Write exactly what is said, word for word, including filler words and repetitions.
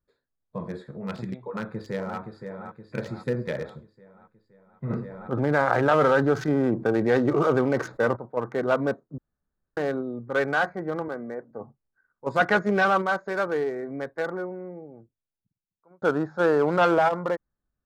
Entonces, una silicona que sea, que sea resistente a eso. Pues mira, ahí la verdad yo sí pediría ayuda de un experto, porque la met- el drenaje yo no me meto. O sea, casi nada más era de meterle un, ¿cómo se dice? Un alambre